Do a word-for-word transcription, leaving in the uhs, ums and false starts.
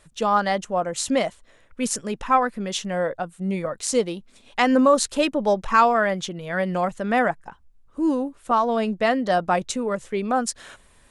John Edgewater Smith, recently Power Commissioner of New York City, and the most capable power engineer in North America, who, following Benda by two or three months,